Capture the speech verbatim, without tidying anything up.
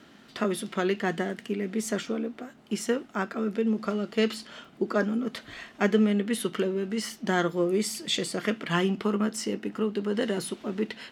თავისუფალი გადაადგილების საშუალება. ისევ აკავებენ მოქალაქეებს უკანონოდ ადამიანების უფლებების დარღვევის შესახებ რა ინფორმაციები გროვდება და რას უყვებით